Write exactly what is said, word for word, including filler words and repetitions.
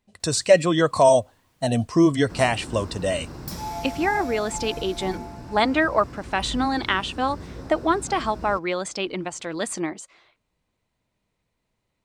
to schedule your call and improve your cash flow today. If you're a real estate agent, lender, or professional in Asheville that wants to help our real estate investor listeners,